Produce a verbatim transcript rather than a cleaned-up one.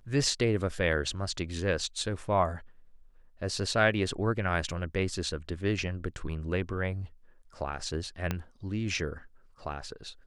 This state of affairs must exist so far as society is organized on a basis of division between laboring classes and leisure classes.